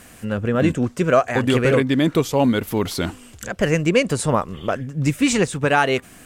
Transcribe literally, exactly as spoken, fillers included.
prima mm. di tutti, però è Oddio, anche per vero... rendimento Sommer forse. Per rendimento, insomma, difficile superare